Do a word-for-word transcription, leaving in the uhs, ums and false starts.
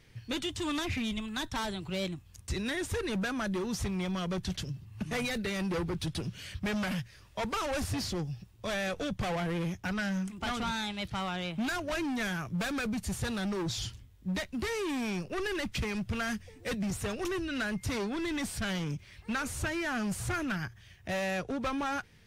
betutu na hwi nim na thousand kura nim ne se ne be ma de usin ne ma betutu eye den de betutu memra oba wasi so eh o powere ana patwa me powere na wanya be ma bi ti se na nose den woni ne twempna edi se woni ne nante woni ne san na sai ansana eh obama